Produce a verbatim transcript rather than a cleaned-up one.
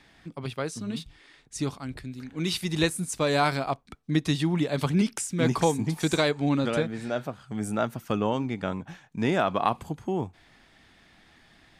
aber ich weiß es mhm. noch nicht, sie auch ankündigen. Und nicht wie die letzten zwei Jahre ab Mitte Juli einfach nichts mehr nix, kommt nix. für drei Monate. Wir sind, einfach, wir sind einfach verloren gegangen. Nee, aber apropos,